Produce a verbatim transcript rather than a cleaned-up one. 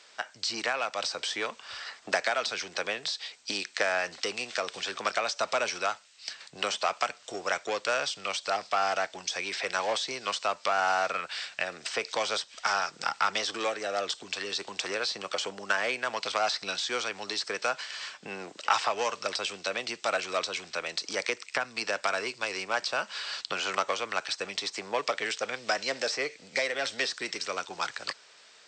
girar la percepció de cara als ajuntaments i que entenguin que el Consell Comarcal està per ajudar. No està per cobrar quotes, no està per aconseguir fer negoci, no està per eh, fer coses a, a, a més glòria dels consellers i conselleres, sinó que som una eina, moltes vegades silenciosa i molt discreta, a favor dels ajuntaments i per ajudar els ajuntaments. I aquest canvi de paradigma i d'imatge doncs és una cosa amb la que estem insistint molt, perquè justament veníem de ser gairebé els més crítics de la comarca, no?